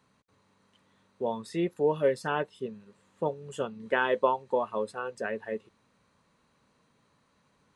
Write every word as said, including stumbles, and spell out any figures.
黃師傅去沙田豐順街幫個後生仔睇田